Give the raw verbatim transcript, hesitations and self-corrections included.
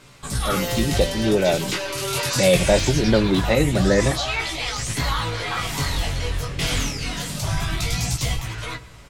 um, chiến trận như là đè người ta xuống để nâng vị thế của mình lên á.